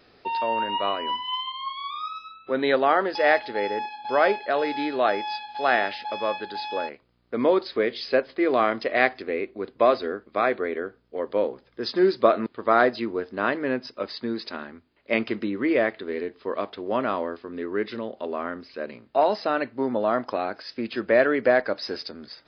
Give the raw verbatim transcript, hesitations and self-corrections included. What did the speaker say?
tone and volume. When the alarm is activated, bright L E D lights flash above the display. The mode switch sets the alarm to activate with buzzer, vibrator, or both. The snooze button provides you with nine minutes of snooze time and can be reactivated for up to one hour from the original alarm setting. All Sonic Boom alarm clocks feature battery backup systems.